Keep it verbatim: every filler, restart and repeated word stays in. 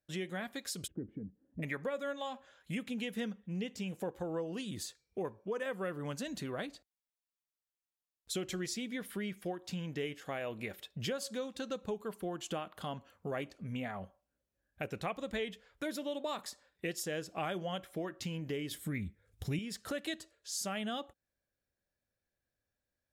Geographic subscription. And your brother-in-law, you can give him knitting for parolees, or whatever everyone's into, right? So to receive your free fourteen-day trial gift, just go to the poker forge dot com, write meow. At the top of the page, there's a little box. It says, I want fourteen days free. Please click it, sign up.